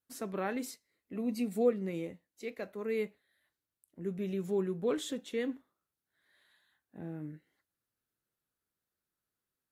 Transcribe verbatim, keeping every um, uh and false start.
собрались люди вольные, те, которые любили волю больше, чем э,